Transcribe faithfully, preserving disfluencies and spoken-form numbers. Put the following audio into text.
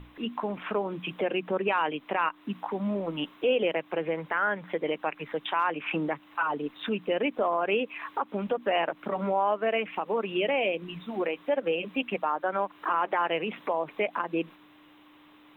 i confronti territoriali tra i comuni e le rappresentanze delle parti sociali, sindacali sui territori, appunto per promuovere e favorire misure e interventi che vadano a dare risposte a dei